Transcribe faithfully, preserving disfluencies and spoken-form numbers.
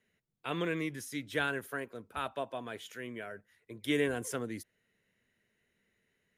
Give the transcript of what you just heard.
I'm going to need to see John and Franklin pop up on my StreamYard and get in on some of these.